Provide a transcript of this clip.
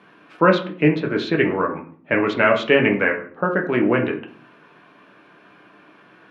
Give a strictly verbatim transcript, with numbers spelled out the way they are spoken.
frisked into the sitting room and was now standing there, perfectly winded.